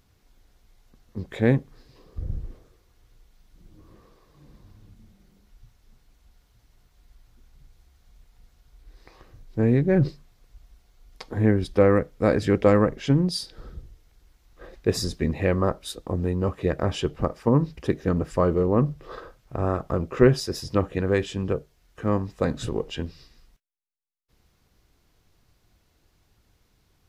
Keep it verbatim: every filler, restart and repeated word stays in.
Okay. There you go. Here is direct. That is your directions. This has been Here Maps on the Nokia Asha platform, particularly on the five oh one. Uh, I'm Chris. This is Nokia Innovation dot com. Thanks for watching.